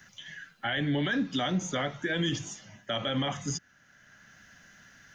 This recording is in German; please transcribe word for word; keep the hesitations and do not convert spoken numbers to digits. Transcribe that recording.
Einen Moment lang sagt er nichts, dabei macht es